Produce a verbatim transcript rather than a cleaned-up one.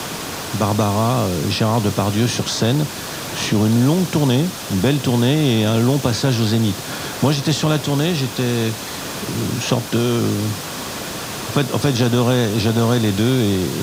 Barbara, Gérard Depardieu sur scène, sur une longue tournée, une belle tournée et un long passage au Zénith. Moi, j'étais sur la tournée, j'étais une sorte de... En fait, en fait j'adorais, j'adorais les deux et